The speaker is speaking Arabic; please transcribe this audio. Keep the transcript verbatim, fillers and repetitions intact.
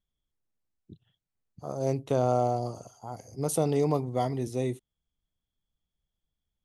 آه، انت ع- مثلا يومك بيبقى عامل ازاي؟